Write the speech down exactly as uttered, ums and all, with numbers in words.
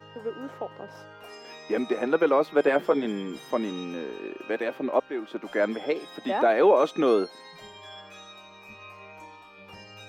du vil udfordres? Jamen, det handler vel også, hvad det er for en, for en, øh, hvad det er for en oplevelse, du gerne vil have. Fordi ja. der er jo også noget...